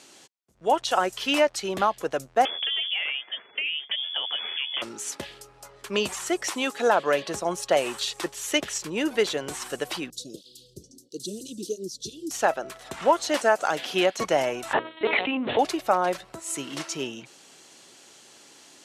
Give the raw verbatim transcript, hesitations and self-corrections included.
Watch IKEA team up with the best. Meet six new collaborators on stage with six new visions for the future. The journey begins June seventh. Watch it at IKEA today at sixteen forty-five C E T.